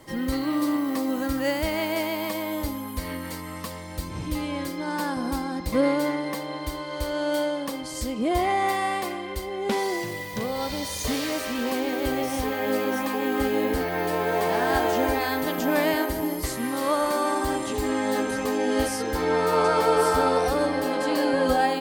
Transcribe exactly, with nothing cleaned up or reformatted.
moving, hear my heart burst again, for this is the end. I've dreamt and dreamt this more, dreamt this more. So overdue, I